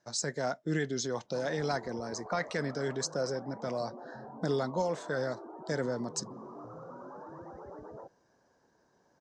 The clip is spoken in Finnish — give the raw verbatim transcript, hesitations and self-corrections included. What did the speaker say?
sekä yritysjohtaja, eläkeläisiä. Kaikkia niitä yhdistää se, että ne pelaa mielellään golfia ja terveemmät sitten